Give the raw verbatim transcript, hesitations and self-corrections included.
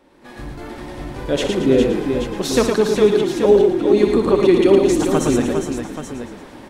Eu acho que o dedo. Você é o campeão de... Ou o que o campeão de ouro está fazendo aqui?